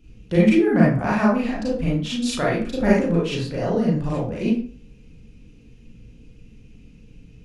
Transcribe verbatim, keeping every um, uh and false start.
Don't you remember how we had to pinch and scrape to pay the butcher's bill in Puddleby?